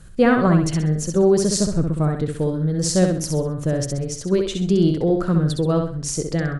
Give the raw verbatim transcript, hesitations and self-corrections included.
The outlying tenants had always a supper provided for them in the servants' hall on Thursdays, to which indeed all comers were welcome to sit down.